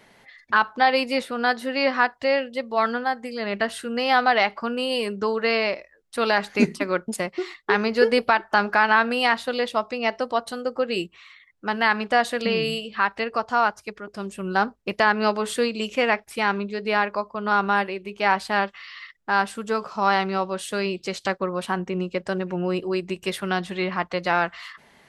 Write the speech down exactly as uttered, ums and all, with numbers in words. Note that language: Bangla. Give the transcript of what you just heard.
আপনার এই যে সোনাঝুরির হাটের যে বর্ণনা দিলেন, এটা শুনেই আমার এখনই দৌড়ে চলে আসতে ইচ্ছে করছে। আমি যদি পারতাম, কারণ আমি আসলে শপিং এত পছন্দ করি। মানে আমি তো আসলে হুম। এই হাটের কথাও আজকে প্রথম শুনলাম। এটা আমি অবশ্যই লিখে রাখছি, আমি যদি আর কখনো আমার এদিকে আসার আহ, সুযোগ হয়, আমি অবশ্যই চেষ্টা করব শান্তিনিকেতন এবং ওই ওই দিকে সোনাঝুরির হাটে যাওয়ার।